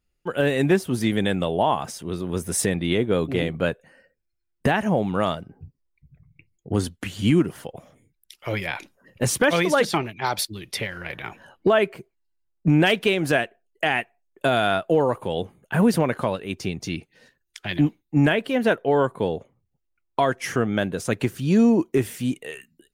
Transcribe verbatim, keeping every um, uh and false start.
and this was even in the loss, was was the San Diego game, but that home run was beautiful. Oh, yeah. Especially oh, he's like, just on an absolute tear right now. Like night games at, at uh, Oracle. I always want to call it A T and T. I know. N- night games at Oracle are tremendous. Like if you, if you,